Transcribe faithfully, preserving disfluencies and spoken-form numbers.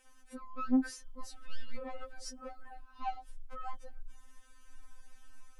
The monks was really one of his own and half brother.